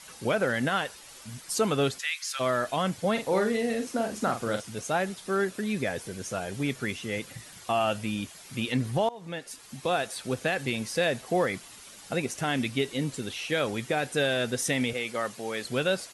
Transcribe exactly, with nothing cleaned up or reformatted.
whether or not some of those takes are on point, or it's not. It's not for us to decide. It's for for you guys to decide. We appreciate uh, the the involvement. But with that being said, Corey, I think it's time to get into the show. We've got uh, the Sammy Hagar boys with us.